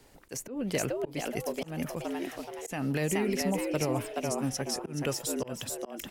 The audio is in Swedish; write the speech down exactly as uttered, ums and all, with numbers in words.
Stor hjälp och viktigt för människor. Sen blev det ju liksom ofta då en slags underförstådd